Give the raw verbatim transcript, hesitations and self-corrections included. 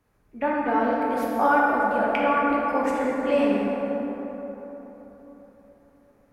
Dundalk is part of the Atlantic Coastal Plain.